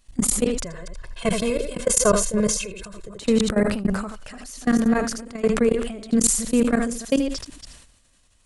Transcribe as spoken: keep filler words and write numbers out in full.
Inspector, have you ever solved the mystery of the two broken coffee cups found amongst the debris at Missus Fairbrother's feet?